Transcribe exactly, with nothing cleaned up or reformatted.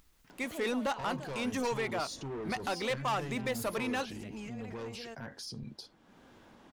ਕਿ ਫਿਲਮ ਦਾ ਅੰਤ ਇੰਜ ਹੋਵੇਗਾ। ਮੈਂ ਅਗਲੇ ਭਾਗ ਦੀ ਬੇਸਬਰੀ ਨਾਲ